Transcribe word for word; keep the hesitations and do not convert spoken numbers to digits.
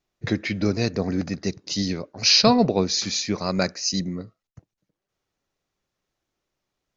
Que tu donnais dans le détective en chambre, susurra Maxime.